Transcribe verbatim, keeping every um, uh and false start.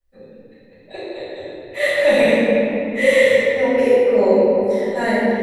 でも結構はい。